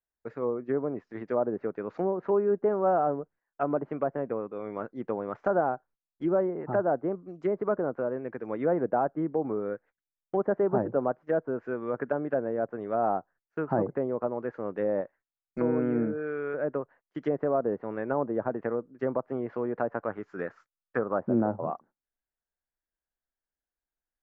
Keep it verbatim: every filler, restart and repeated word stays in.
そう、十分にする必要はあるでしょうけど、その、そういう点は、あの、あんまり心配しないと思います、いいと思います。ただ、いわゆる、ただ原、原子爆弾とあるんだけども、いわゆるダーティーボム、放射性物質とマッチ圧する爆弾みたいなやつには、すぐ転用可能ですので、はい、そういう、えっと、危険性はあるでしょうね。なので、やはりテロ原発にそういう対策は必須です。テロ対策は。